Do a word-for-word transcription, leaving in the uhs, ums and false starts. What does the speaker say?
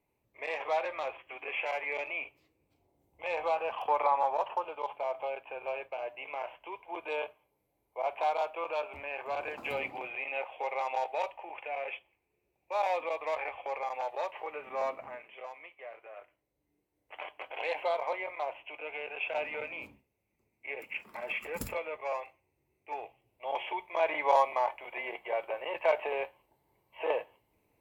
محور مسدود شریانی. محور خرم‌آباد خود دختر تا اطلاع بعدی مسدود بوده و تردد از محور جایگزین خرم‌آباد کوهتشت و آزادراه خرم‌آباد فلزال انجام می‌گردد. محورهای مسدود غیر شریانی: یک اشکر طالقان، دو نوسود مریوان محدوده یک گردنه تته، سه